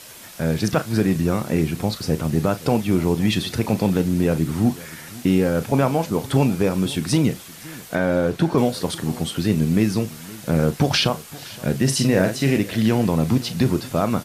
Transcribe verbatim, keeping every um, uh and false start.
Euh, j'espère que vous allez bien et je pense que ça va être un débat tendu aujourd'hui. Je suis très content de l'animer avec vous. Et euh, premièrement, je me retourne vers Monsieur Xing. Euh, tout commence lorsque vous construisez une maison euh, pour chat euh, destinée à attirer les clients dans la boutique de votre femme.